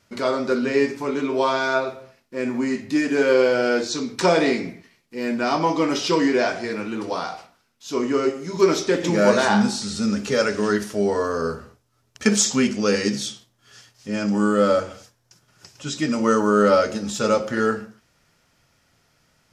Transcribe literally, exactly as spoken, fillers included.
Got on the lathe for a little while, and we did uh, some cutting, and I'm going to show you that here in a little while. So you're you're going to stay tuned hey guys, for that. And this is in the category for pipsqueak lathes, and we're uh, just getting to where we're uh, getting set up here.